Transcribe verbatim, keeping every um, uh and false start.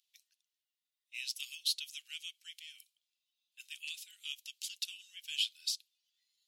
He is the host of the Rev Up Review and the author of The Platoon Revisionist.